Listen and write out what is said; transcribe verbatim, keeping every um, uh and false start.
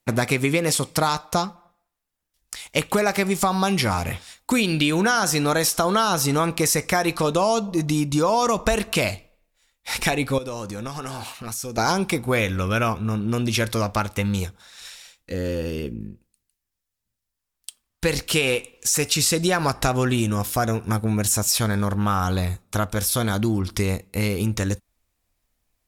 che vi viene sottratta è quella che vi fa mangiare. Quindi un asino resta un asino anche se carico d'od- di, di oro. Perché? Carico d'odio, no no, assolutamente, anche quello, però non, non di certo da parte mia. Eh, perché se ci sediamo a tavolino a fare una conversazione normale tra persone adulte e intellettuali,